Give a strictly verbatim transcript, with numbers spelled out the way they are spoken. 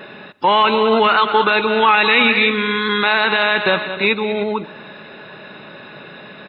قالوا وأقبلوا عليهم ماذا تفقدون